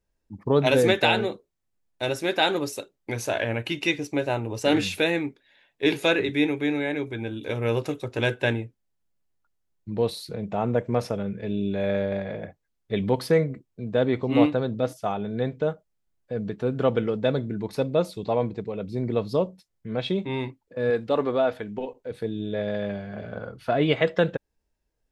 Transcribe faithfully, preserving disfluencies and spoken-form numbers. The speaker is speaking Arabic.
المفروض انا سمعت انت. عنه انا سمعت عنه بس بس يعني اكيد كده سمعت عنه، بس انا مش فاهم ايه الفرق بينه وبينه يعني وبين ال- الرياضات القتالية التانية. بص انت عندك مثلا ال- البوكسنج ده بيكون امم. معتمد بس على ان انت بتضرب اللي قدامك بالبوكسات بس، وطبعا بتبقوا لابسين جلافزات ماشي. امم. آه، الضرب بقى في البق في ال... في اي حته انت